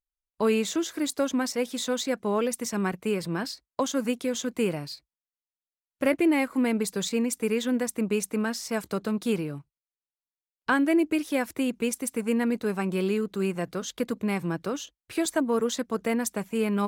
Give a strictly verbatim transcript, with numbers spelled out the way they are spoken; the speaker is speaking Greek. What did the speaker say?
Ο Ιησούς Χριστός μας έχει σώσει από όλες τις αμαρτίες μας, ως ο δίκαιος σωτήρας. Πρέπει να έχουμε εμπιστοσύνη στηρίζοντας την πίστη μας σε αυτό τον Κύριο. Αν δεν υπήρχε αυτή η πίστη στη δύναμη του Ευαγγελίου του ύδατος και του Πνεύματος, ποιος θα μπορούσε ποτέ να σταθεί ενώπιον